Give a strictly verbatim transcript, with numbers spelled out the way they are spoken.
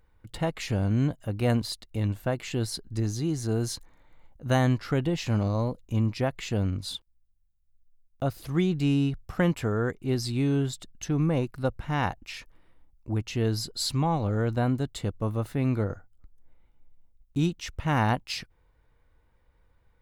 protection against infectious diseases than traditional injections. A three D printer is used to make the patch, which is smaller than the tip of a finger. Each patch